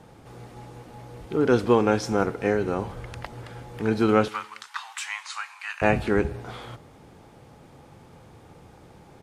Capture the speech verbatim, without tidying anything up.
It really does blow a nice amount of air though. I'm going to do the rest with the pull chain so I can get accurate